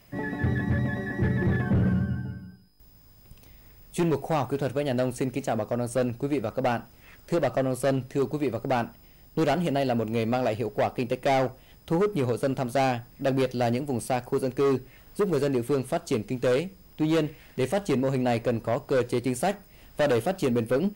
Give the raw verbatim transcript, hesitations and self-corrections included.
Chuyên mục khoa học kỹ thuật với nhà nông xin kính chào bà con nông dân, quý vị và các bạn. Thưa bà con nông dân, thưa quý vị và các bạn, nuôi rắn hiện nay là một nghề mang lại hiệu quả kinh tế cao, thu hút nhiều hộ dân tham gia, đặc biệt là những vùng xa khu dân cư, giúp người dân địa phương phát triển kinh tế. Tuy nhiên, để phát triển mô hình này cần có cơ chế chính sách, và để phát triển bền vững